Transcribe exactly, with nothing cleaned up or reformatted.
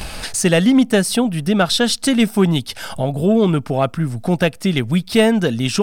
C'est la limitation du démarchage téléphonique. En gros, on ne pourra plus vous contacter les week-ends, les jours